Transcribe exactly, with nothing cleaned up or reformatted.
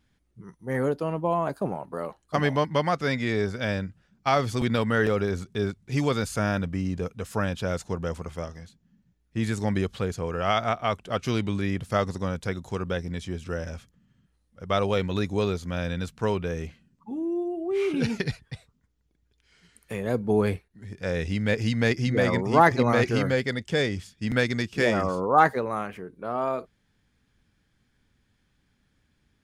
Mariota throwing the ball? Like, come on, bro. Come I mean, but, but my thing is, and obviously we know Mariota is, is he wasn't signed to be the, the franchise quarterback for the Falcons. He's just going to be a placeholder. I, I I truly believe the Falcons are going to take a quarterback in this year's draft. By the way, Malik Willis, man, in his pro day. Ooh-wee. Hey, that boy. Hey, he make he make he, he making he, he, make, he making the case. He making the case. Yeah, rocket launcher, dog.